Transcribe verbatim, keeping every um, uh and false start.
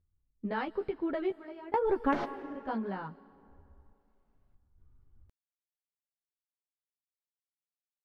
நாய்க்குட்டி கூடவே விளையாட ஒரு கடவுள் இருக்காங்களா?